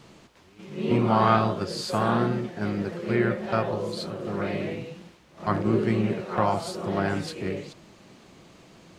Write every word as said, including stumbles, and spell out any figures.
Meanwhile, the sun and the clear pebbles of the rain are moving across the landscape.